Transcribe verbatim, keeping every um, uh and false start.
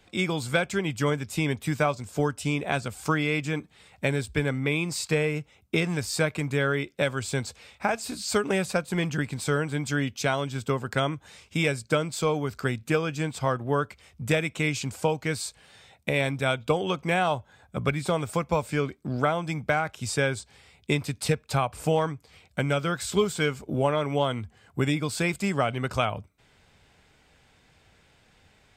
Eagles veteran. He joined the team in two thousand fourteen as a free agent and has been a mainstay in the secondary ever since. Had certainly has had some injury concerns, injury challenges to overcome. He has done so with great diligence, hard work, dedication, focus, and uh, don't look now, uh, but he's on the football field rounding back, he says, into tip-top form. Another exclusive one-on-one with Eagle safety Rodney McLeod.